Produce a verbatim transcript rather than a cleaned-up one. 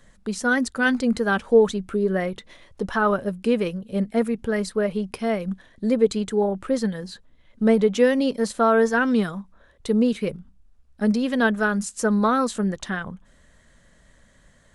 besides granting to that haughty prelate the power of giving, in every place where he came, liberty to all prisoners, made a journey as far as Amiens to meet him, and even advanced some miles from the town.